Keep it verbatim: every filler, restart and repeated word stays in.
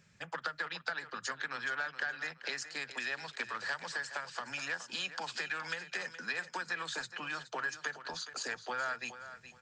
Lo importante ahorita, la instrucción que nos dio el alcalde es que cuidemos, que protejamos a estas familias y posteriormente, después de los estudios por expertos, se pueda